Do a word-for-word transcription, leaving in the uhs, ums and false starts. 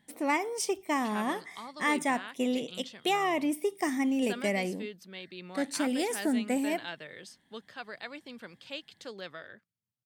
वंशिका, आज आपके लिए एक प्यारी सी कहानी लेकर आई हूँ। तो चलिए सुनते हैं।